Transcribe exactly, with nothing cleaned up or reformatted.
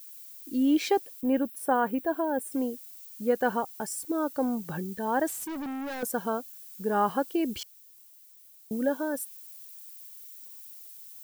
ईषत् निरुत्साहितः अस्मि यतः अस्माकं भण्डारस्य विन्यासः ग्राहकेभ्यः अनुकूलः अस्ति।